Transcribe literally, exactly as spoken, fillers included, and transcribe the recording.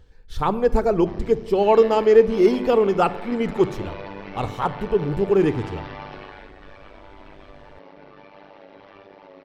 সামনে থাকা লোকটিকে চড় না মেরে দিয়ে এই কারণে দাঁত কিরমির করছিলাম আর হাত দুটো মুঠো করে রেখেছিলাম।